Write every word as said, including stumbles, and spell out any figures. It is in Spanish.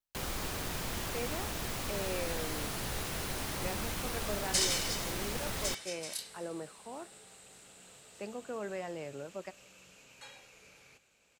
Pero eh, gracias por recordarme ese libro porque a lo mejor tengo que volver a leerlo, ¿eh? Porque